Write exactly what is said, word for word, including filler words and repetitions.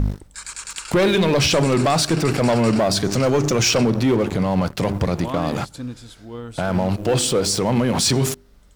Quelli non lasciavano il basket perché amavano il basket, noi a volte lasciamo Dio perché no, ma è troppo radicale. Eh, ma non posso essere, mamma mia, ma si può